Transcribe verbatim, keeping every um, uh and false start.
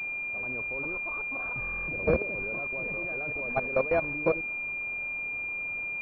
Tamaño folio. Folio el A cuatro, el A cuatro. Para que lo vean bien.